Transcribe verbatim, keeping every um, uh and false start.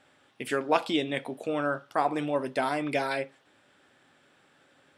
If you're lucky in nickel corner, probably more of a dime guy.